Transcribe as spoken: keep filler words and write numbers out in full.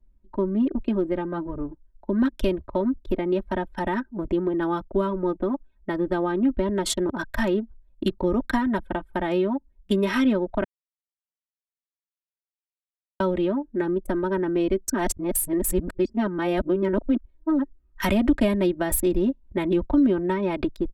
ikũmi ũkĩhũthĩra magũrũ. Kuma Kencom, kĩrania barabara gũthiĩ mwena waku wa ũmotho na thutha wa nyũmba ya National Archive, ikũrũka na barabara ĩyo nginya harĩa gũkora ũrĩo na mita magana merĩ harĩa nduka ya Naivas ĩrĩ, na nĩ ũkũmĩona yandĩkĩtwo